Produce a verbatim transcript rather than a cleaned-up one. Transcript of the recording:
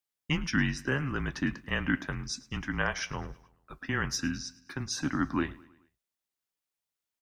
Injuries then limited Anderton's international appearances considerably.